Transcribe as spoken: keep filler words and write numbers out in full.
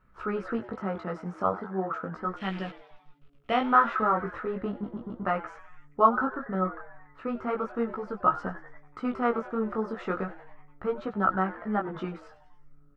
Three sweet potatoes in salted water until tender. Then mash well with three beaten eggs, one cup of milk, three tablespoonfuls of butter, two tablespoonfuls of sugar, a pinch of nutmeg and lemon juice.